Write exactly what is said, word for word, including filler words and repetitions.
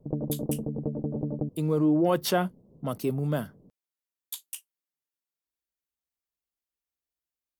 Ị nwere uwe ọcha maka emume a?